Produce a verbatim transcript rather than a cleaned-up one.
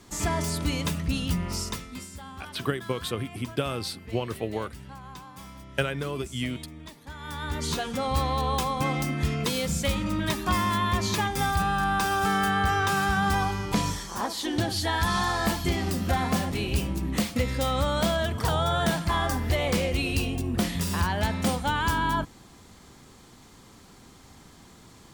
That's a great book. So he, he does wonderful work. And I know that you... T-